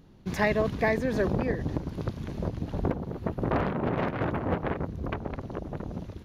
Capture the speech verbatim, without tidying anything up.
Entitled geysers are weird.